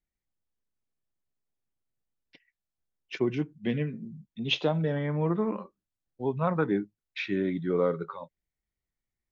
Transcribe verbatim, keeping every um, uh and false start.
Çocuk benim eniştem de memurdu. Onlar da bir şeye gidiyorlardı, kamp.